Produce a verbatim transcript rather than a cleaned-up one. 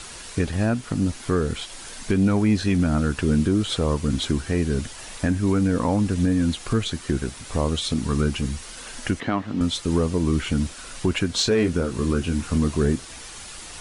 It had from the first been no easy matter to induce sovereigns who hated, and who in their own dominions persecuted the Protestant religion, to countenance the revolution which had saved that religion from a great